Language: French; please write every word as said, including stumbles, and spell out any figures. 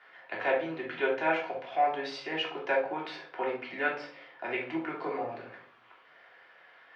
La cabine de pilotage comprend deux sièges côte à côte pour les pilotes avec double commande.